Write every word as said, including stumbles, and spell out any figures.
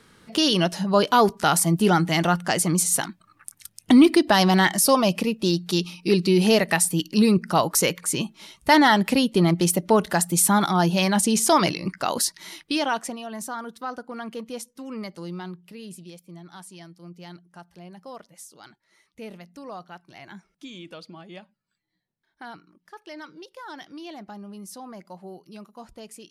keinot voi auttaa sen tilanteen ratkaisemisessa. Nykypäivänä somekritiikki yltyy herkästi lynkkaukseksi. Tänään Kriittinen piste podcastissa on aiheena siis somelynkkaus. Vieraakseni olen saanut valtakunnan kenties tunnetuimman kriisiviestinnän asiantuntijan Katleena Kortesuon. Tervetuloa Katleena. Kiitos Maija. Katleena, mikä on mielenpainuvin somekohu, jonka kohteeksi